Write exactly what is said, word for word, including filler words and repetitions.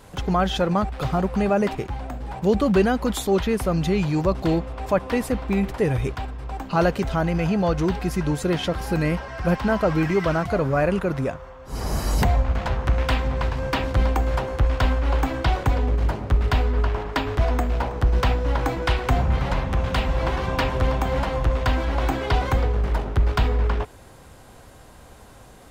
राजकुमार शर्मा कहां रुकने वाले थे। वो तो बिना कुछ सोचे समझे युवक को फट्टे से पीटते रहे। हालांकि थाने में ही मौजूद किसी दूसरे शख्स ने घटना का वीडियो बनाकर वायरल कर दिया।